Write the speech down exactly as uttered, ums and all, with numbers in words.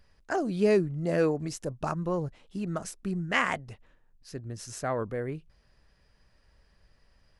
"Oh, you know, Mister Bumble, he must be mad," said Missus Sowerberry.